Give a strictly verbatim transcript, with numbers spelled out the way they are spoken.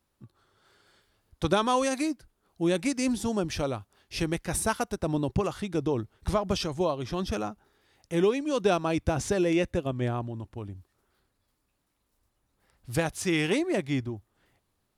אתה יודע מה הוא יגיד? הוא יגיד, אם זו ממשלה שמכסחת את המונופול הכי גדול כבר בשבוע הראשון שלה, אלוהים יודע מה היא תעשה ליתר המאה המונופולים. והצעירים יגידו,